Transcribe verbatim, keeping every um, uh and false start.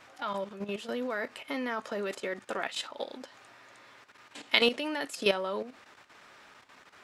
All of them usually work. And now play with your threshold. Anything that's yellow